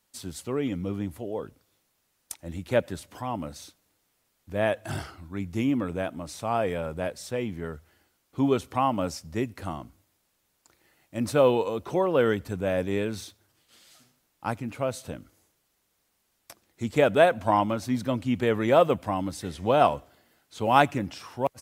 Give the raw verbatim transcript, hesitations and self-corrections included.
Genesis three and moving forward. And he kept his promise. That Redeemer, that Messiah, that Savior, who was promised, did come. And so a corollary to that is, I can trust him. He kept that promise. He's going to keep every other promise as well. So I can trust